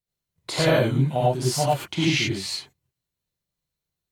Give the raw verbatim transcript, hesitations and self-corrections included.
Tone of the soft tissues.